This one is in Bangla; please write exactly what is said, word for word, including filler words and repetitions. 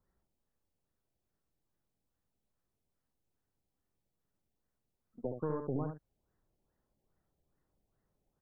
দেখো তোমার